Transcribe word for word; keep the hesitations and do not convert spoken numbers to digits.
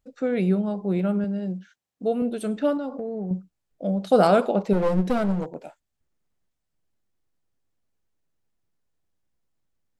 애플 이용하고 이러면은 몸도 좀 편하고 어, 더 나을 것 같아요. 렌트하는 것보다.